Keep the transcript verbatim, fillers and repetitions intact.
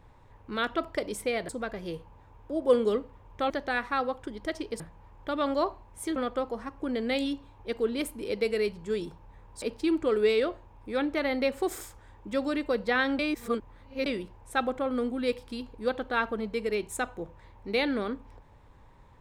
ma tob kadi seeda subaka he ɓuuɓol ngol toltata ha waktuji tati e toba ngo silnoto ko hakkunde nayi e ko lesɗi e degré ji joyi e cimtol weeyo yontere nde fof jogori ko jange fon heewi sabotol no nguleki ki yottata ko ni degré ji sappo nden noon